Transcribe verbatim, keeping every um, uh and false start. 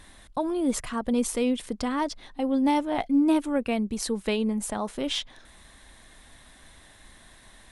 Only this cabin is saved for Dad. I will never, never again be so vain and selfish.